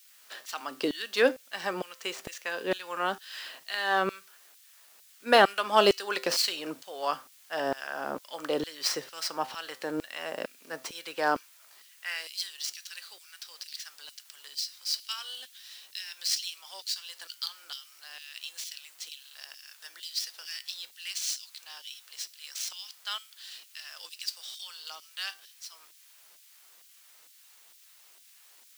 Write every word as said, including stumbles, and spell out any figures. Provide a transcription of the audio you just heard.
samma gud ju, monoteistiska religionerna. Men de har lite olika syn på eh, om det är Lucifer som har fallit den, eh, den tidiga eh, judiska traditionen, tror till exempel inte på Lucifers fall. Eh, muslimer har också en liten annan eh, inställning till eh, vem Lucifer är, Iblis, och när Iblis blir Satan eh, och vilket förhållande som